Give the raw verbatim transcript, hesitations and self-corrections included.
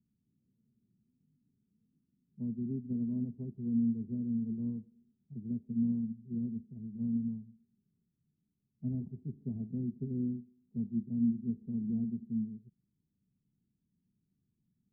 با درود به روان پاک و بنیانگذار انقلاب حضرت امام، به یاد شهیدان ما، علل خصوص شهدایی که جدیداً دیگه سالگردشون بود.